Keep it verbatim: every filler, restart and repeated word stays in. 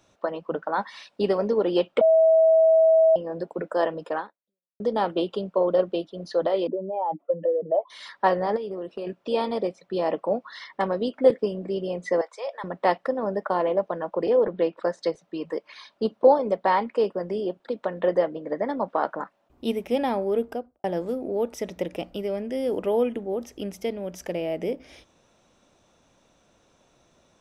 பண்ணி கொடுக்கலாம். இது வந்து ஒரு எட்டு நீங்க வந்து கொடுக்க ஆரம்பிக்கலாம். வந்து நான் பேக்கிங் பவுடர், பேக்கிங் சோடா எதுவுமே ஆட் பண்றது இல்லை. அதனால இது ஒரு ஹெல்த்தியான ரெசிபியா இருக்கும். நம்ம வீட்டில் இருக்க இன்க்ரீடியன்ஸை வச்சு நம்ம டக்குன்னு வந்து காலையில பண்ணக்கூடிய ஒரு பிரேக்ஃபாஸ்ட் ரெசிபி இது. இப்போ இந்த பேன் கேக் வந்து எப்படி பண்றது அப்படிங்கிறத நம்ம பார்க்கலாம். இதுக்கு நான் ஒரு கப் அளவு ஓட்ஸ் எடுத்திருக்கேன். இது வந்து ரோல்டு ஓட்ஸ், இன்ஸ்டன்ட் ஓட்ஸ் கிடையாது.